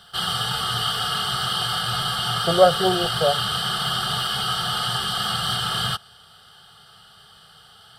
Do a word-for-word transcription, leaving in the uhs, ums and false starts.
كل واحد فيهم يختار.